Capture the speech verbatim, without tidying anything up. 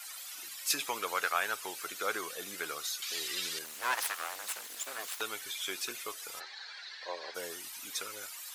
tidspunkter, hvor det regner på, for det gør det jo alligevel også øh, indimellem. Når det regner, så, så er det et sted, man kan søge tilflugter og være i, i tørvejr.